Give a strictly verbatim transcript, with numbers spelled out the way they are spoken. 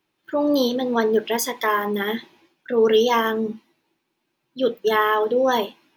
พรุ่งนี้มันวันหยุดราชการนะ รู้ริยัง หยุดยาวด้วย